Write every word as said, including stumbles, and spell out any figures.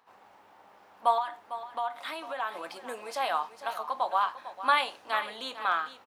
บอสบอสให้เวลาหนูอาทิตย์หนึ่งไม่ใช่หรอแล้วเขาก็บอกว่าไม่งานมันรีบมา